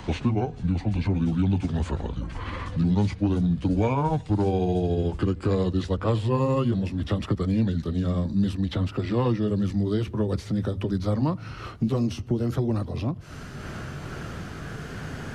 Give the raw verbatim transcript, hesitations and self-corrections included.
L'Esteve diu, escolta Jordi, hauríem de tornar a fer ràdio. Diu, no ens podem trobar, però crec que des de casa i amb els mitjans que tenim, ell tenia més mitjans que jo, jo era més modest, però vaig tenir que actualitzar-me, doncs podem fer alguna cosa.